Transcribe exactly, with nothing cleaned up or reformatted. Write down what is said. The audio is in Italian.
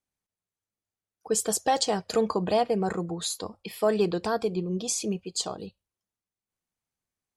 Questa specie ha tronco breve ma robusto e foglie dotate di lunghissimi piccioli.